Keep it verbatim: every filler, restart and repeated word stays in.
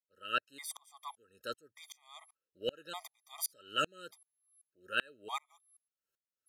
राकेश कसो तो गणिताचो टीचर वर्गांत भितर सरला मात पुराय वर्ग